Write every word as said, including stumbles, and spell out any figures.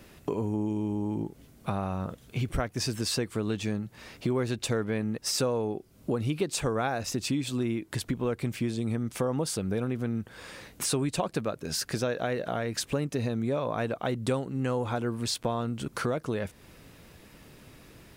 who uh, he practices the Sikh religion. He wears a turban. So when he gets harassed, it's usually because people are confusing him for a Muslim. They don't even... So we talked about this because I, I, I explained to him, yo, I, I don't know how to respond correctly.